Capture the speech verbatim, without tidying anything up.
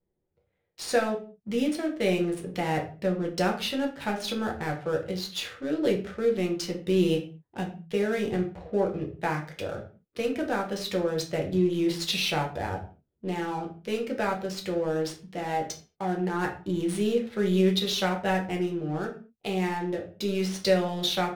So these are things that the reduction of customer effort is truly proving to be a very important factor. Think about the stores that you used to shop at. Now, think about the stores that are not easy for you to shop at anymore. And do you still shop